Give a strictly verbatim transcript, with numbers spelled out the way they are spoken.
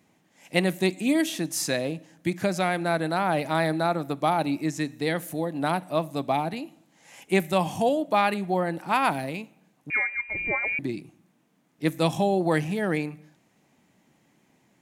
And if the ear should say, because I am not an eye, I am not of the body, is it therefore not of the body? If the whole body were an eye, what would it be? If the whole were hearing,